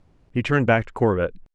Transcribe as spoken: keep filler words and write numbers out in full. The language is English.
He turned back to Corbett.